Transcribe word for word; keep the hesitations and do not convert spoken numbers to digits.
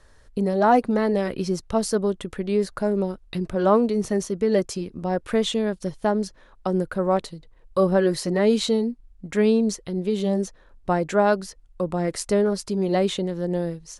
In a like manner, it is possible to produce coma and prolonged insensibility by pressure of the thumbs on the carotid, or hallucination, dreams, and visions by drugs or by external stimulation of the nerves.